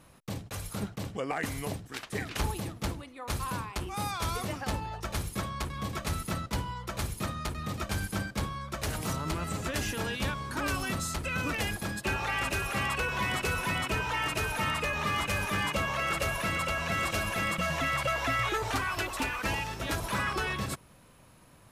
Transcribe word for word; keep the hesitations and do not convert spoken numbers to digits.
Well, I'm not pretending. I'm going to ruin your eyes. Mom! Get the helmet. I'm officially a college student!